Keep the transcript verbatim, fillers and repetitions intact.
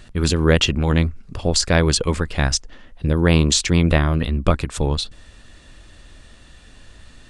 It was a wretched morning. The whole sky was overcast, and the rain streamed down in bucketfuls.